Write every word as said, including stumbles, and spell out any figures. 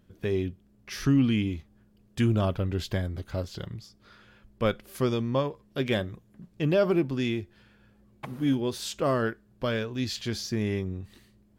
they truly do not understand the customs. But for the mo again, inevitably, we will start by at least just seeing